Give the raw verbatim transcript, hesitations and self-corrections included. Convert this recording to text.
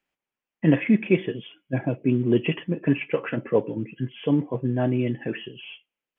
In a few cases, there have been legitimate construction problems in some Hovnanian houses.